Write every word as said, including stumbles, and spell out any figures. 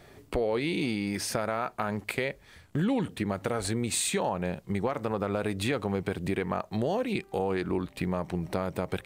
Poi sarà anche l'ultima trasmissione. Mi guardano dalla regia come per dire: ma muori o è l'ultima puntata? Perché